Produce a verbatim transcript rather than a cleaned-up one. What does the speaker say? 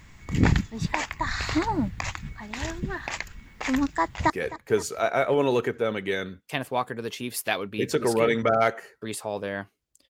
美味しかった。うん。カレーはうまい。Because I, I want to look at them again. Kenneth Walker to the Chiefs. That would be. They took a running back. Breece Hall there.